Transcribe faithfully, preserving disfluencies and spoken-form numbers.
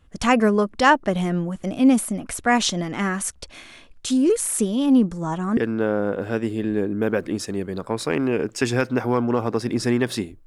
The tiger looked up at him with an innocent expression and asked, "Do you see any blood on?" لأن هذه المبادئ الإنسانية بين قوسين اتجهت نحو مناهضة الإنسان نفسه.